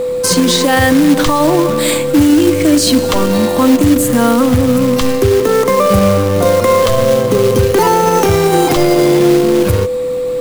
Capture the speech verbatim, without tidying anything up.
去山头，你何须慌慌地走？